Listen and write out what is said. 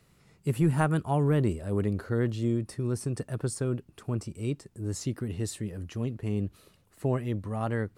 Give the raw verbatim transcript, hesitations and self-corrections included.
If you haven't already, I would encourage you to listen to episode twenty-eight, The Secret History of Joint Pain, for a broader